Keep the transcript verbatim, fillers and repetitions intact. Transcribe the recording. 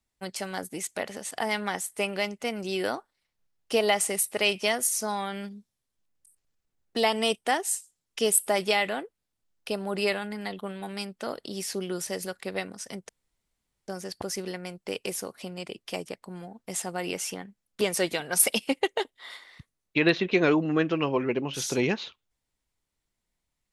mucho más dispersas. Además, tengo entendido que las estrellas son planetas que estallaron, que murieron en algún momento y su luz es lo que vemos. Ent- Entonces, posiblemente eso genere que haya como esa variación. Pienso yo, no sé. ¿Quiere decir que en algún momento nos volveremos estrellas?